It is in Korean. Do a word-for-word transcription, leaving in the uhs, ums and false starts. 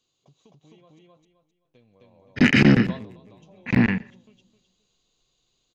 국수 부위 맛 되는 거야.